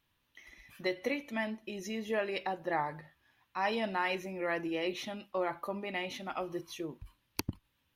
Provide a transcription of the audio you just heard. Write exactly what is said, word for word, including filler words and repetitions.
The treatment is usually a drug, ionizing radiation, or a combination of the two.